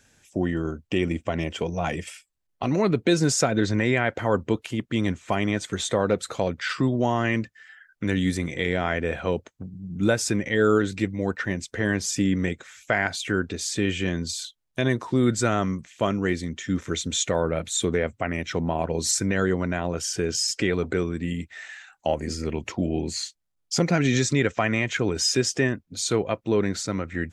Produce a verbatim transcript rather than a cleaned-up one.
for your daily financial life. On more of the business side, there's an A I-powered bookkeeping and finance for startups called TrueWind, and they're using A I to help lessen errors, give more transparency, make faster decisions. That includes um, fundraising too for some startups. So they have financial models, scenario analysis, scalability, all these little tools. Sometimes you just need a financial assistant. So uploading some of your